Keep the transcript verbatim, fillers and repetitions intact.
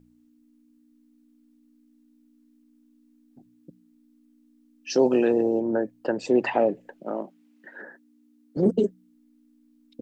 شغل م- تمشية حال اه